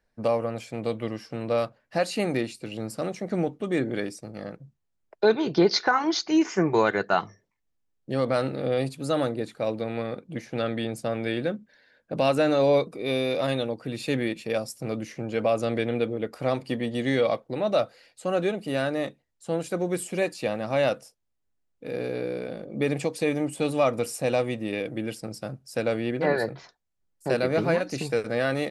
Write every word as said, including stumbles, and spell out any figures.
Davranışında, duruşunda her şeyini değiştirir insanı. Çünkü mutlu bir bireysin yani. Tabii geç kalmış değilsin bu arada. Yo, ben e, hiçbir zaman geç kaldığımı düşünen bir insan değilim. E, Bazen o e, aynen o klişe bir şey aslında düşünce. Bazen benim de böyle kramp gibi giriyor aklıma da. Sonra diyorum ki yani sonuçta bu bir süreç yani hayat. E, benim çok sevdiğim bir söz vardır, Selavi diye, bilirsin sen. Selavi'yi bilir misin? Evet. Tabii Selavi hayat bilmez mi? işte. Yani